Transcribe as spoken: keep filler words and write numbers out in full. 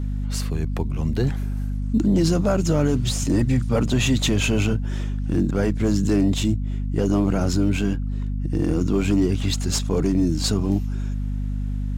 swoje poglądy? No nie za bardzo, ale najpierw bardzo się cieszę, że dwaj prezydenci jadą razem, że odłożyli jakieś te spory między sobą.